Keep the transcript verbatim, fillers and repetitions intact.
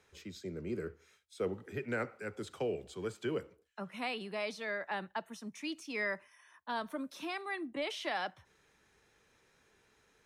She's seen them either. So we're hitting out at this cold. So let's do it. Okay, you guys are um, up for some treats here. Um, from Cameron Bishop.